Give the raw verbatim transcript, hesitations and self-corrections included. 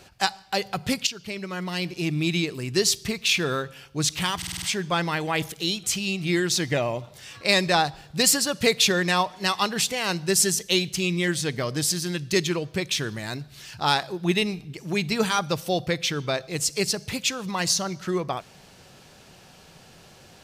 A, a picture came to my mind immediately. This picture was captured by my wife eighteen years ago. And uh, this is a picture. Now, now understand, this is eighteen years ago. This isn't a digital picture, man. Uh, we didn't. We do have the full picture, but it's it's a picture of my son Crew about